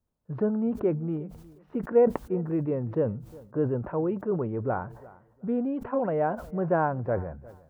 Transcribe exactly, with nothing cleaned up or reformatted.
जोंनि केकनि सिक्रेट इनग्रेडियेंटजों गोजोनथावै गोमोयोब्ला बेनि थावनाया मोजां जागोन।